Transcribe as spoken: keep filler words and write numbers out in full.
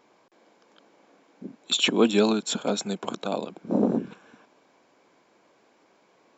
из чего делаются разные порталы